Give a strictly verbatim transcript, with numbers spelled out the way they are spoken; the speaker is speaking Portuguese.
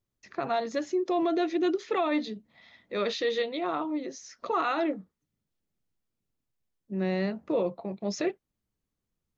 Psicanálise é sintoma da vida do Freud. Eu achei genial isso. Claro, né? Pô, com, com certeza.